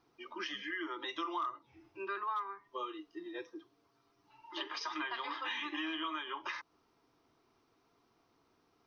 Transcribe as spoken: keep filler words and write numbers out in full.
Du coup, j'ai vu, euh, mais de loin. Hein. De loin, ouais. Ouais, les, les lettres et tout. J'ai passé en avion. Il les a vus en avion.